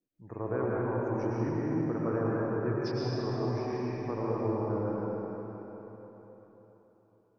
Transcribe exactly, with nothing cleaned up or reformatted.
Rebeu el fugitiu i prepareu temps un refugi per a la voluntat.